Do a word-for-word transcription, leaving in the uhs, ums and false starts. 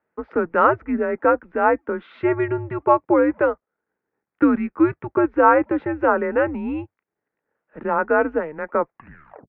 सदांच गिरायकाक जाय तश्शें विणून दिवपाक पळयतां. तरिकूय तुका जाय तशें जालें ना न्ही? रागार जायनाका प्लीज.